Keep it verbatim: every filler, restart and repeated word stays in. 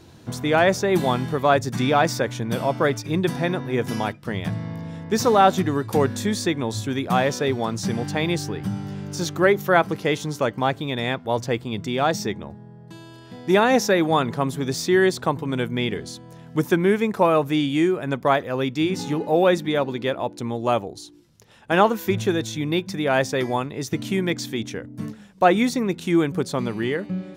The I S A one provides a D I section that operates independently of the mic preamp. This allows you to record two signals through the I S A one simultaneously. This is great for applications like miking an amp while taking a D I signal. The I S A one comes with a serious complement of meters. With the moving coil V U and the bright L E Ds, you'll always be able to get optimal levels. Another feature that's unique to the I S A one is the Q-Mix feature. By using the Q inputs on the rear,